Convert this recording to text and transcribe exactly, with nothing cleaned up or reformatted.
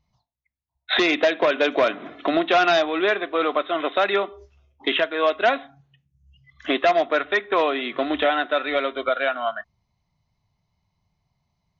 Sí, tal cual, tal cual. Con muchas ganas de volver después de lo que pasó en Rosario, que ya quedó atrás. Estamos perfectos y con muchas ganas de estar arriba de la autocarrera nuevamente.